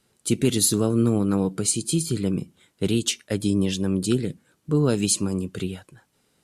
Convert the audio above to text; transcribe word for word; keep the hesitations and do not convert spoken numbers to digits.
Теперь взволнованного посетителями речь о денежном деле была весьма неприятна.